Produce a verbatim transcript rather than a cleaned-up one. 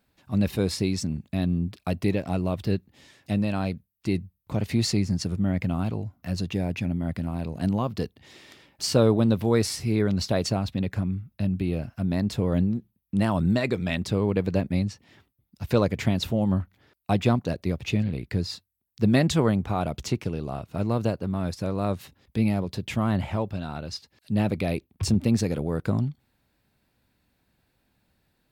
on their first season. And I did it. I loved it. And then I did quite a few seasons of American Idol as a judge on American Idol and loved it. So when The Voice here in the States asked me to come and be a, a mentor, and now a mega mentor, whatever that means, I feel like a transformer. I jumped at the opportunity because the mentoring part I particularly love. I love that the most. I love being able to try and help an artist navigate some things they got to work on.